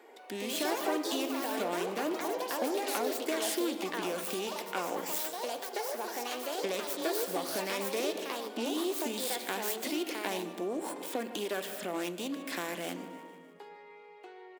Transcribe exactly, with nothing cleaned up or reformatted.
Bücher von ihren Freunden und aus der Schulbibliothek aus. Letztes Wochenende, Letztes Wochenende lies sich Astrid ein Buch von ihrer Freundin Karen.